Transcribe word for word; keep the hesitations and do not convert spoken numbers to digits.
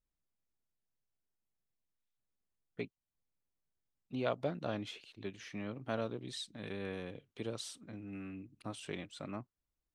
Peki, ya ben de aynı şekilde düşünüyorum. Herhalde biz eee, biraz ım, nasıl söyleyeyim sana?